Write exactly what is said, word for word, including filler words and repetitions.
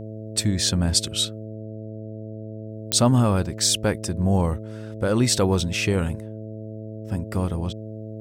two semesters. Somehow I'd expected more, but at least I wasn't sharing. Thank God I wasn't.